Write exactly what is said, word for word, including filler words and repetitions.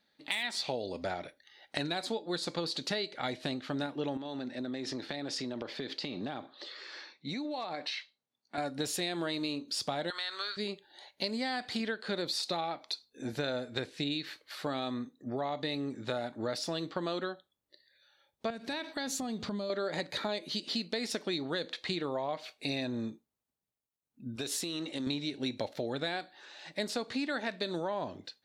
asshole about it. And that's what we're supposed to take, I think, from that little moment in Amazing Fantasy number fifteen. Now, you watch uh, the Sam Raimi Spider-Man movie, and yeah, Peter could have stopped the the thief from robbing that wrestling promoter. But that wrestling promoter had kind he he basically ripped Peter off in the scene immediately before that. And so Peter had been wronged.